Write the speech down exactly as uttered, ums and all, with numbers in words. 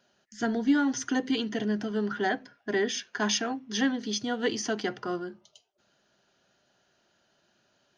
Zamówiłam w sklepie internetowym chleb, ryż, kaszę, dżem wiśniowy i sok jabłkowy.